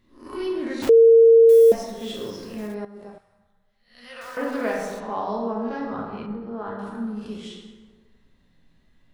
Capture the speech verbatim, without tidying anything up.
Queen ordered officials to carry on the government, and had ordered the rest to fall one by one into the line of communication.